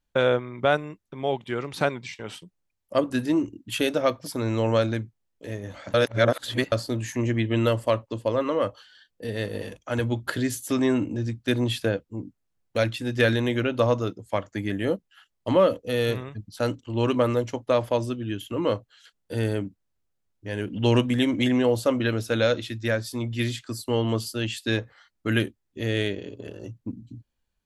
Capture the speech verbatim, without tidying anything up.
Ee, Ben Mog diyorum. Sen ne düşünüyorsun? Abi dediğin şeyde haklısın. Hani normalde e, her her şey aslında düşünce birbirinden farklı falan ama e, hani bu Crystalline dediklerin işte belki de diğerlerine göre daha da farklı geliyor. Ama Hı e, hı. sen lore'u benden çok daha fazla biliyorsun ama e, yani lore'u bilim, bilmiyor olsam bile mesela işte D L C'nin giriş kısmı olması işte böyle e,